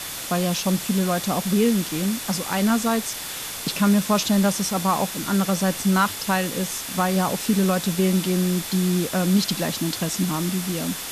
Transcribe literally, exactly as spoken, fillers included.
weil ja schon viele Leute auch wählen gehen. Also einerseits, ich kann mir vorstellen, dass es aber auch andererseits ein Nachteil ist, weil ja auch viele Leute wählen gehen, die ähm, nicht die gleichen Interessen haben wie wir.